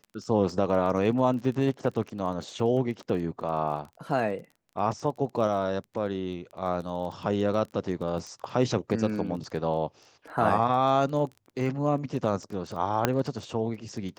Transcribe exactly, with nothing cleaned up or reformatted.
そうです。だから、あの、エムワン 出てきた時のあの、衝撃というか、はい。あそこからやっぱり、あの、這い上がったというか、敗者復活だったと思うんでうん。すけど、はい。あの エムワン 見てたんですけど、あれはちょっと衝撃すぎ